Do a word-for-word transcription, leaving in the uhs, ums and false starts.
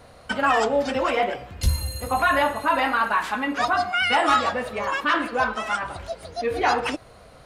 Now, who be the way there? You can find them, can find them, my back. I mean, can find them, my best. We have family ground to find out. If you are